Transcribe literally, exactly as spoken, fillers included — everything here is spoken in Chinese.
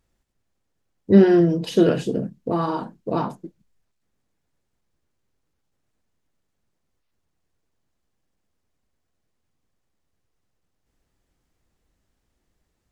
嗯，是的，是的，哇哇，